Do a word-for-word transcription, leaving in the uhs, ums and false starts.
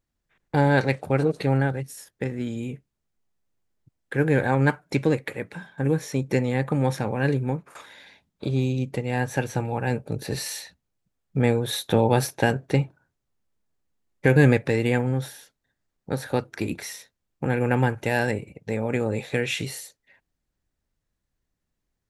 Ah, recuerdo que una vez pedí, creo que a un tipo de crepa, algo así, tenía como sabor a limón y tenía zarzamora, entonces me gustó bastante. Creo que me pediría unos, unos hot cakes con alguna manteada de, de Oreo o de Hershey's.